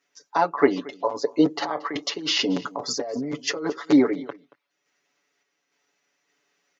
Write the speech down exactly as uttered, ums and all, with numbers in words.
agreed on the interpretation of their mutual theory.